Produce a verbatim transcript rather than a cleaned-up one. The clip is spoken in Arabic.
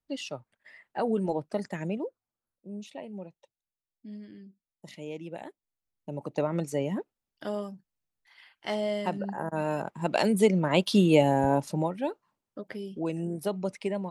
للشهر. أول ما بطلت أعمله مش لاقي المرتب. إمم، إمم. تخيلي بقى لما كنت بعمل زيها. آه. هبقى آمم هبقى أنزل معاكي في مرة أوكي. ونظبط كده مع